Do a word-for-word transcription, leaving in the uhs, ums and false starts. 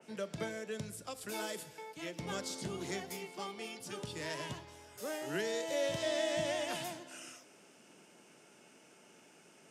The burdens of life get much too heavy for me to carry.